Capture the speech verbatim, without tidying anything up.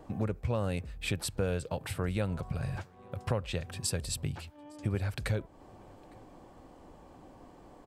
would apply should Spurs opt for a younger player, a project, so to speak, who would have to cope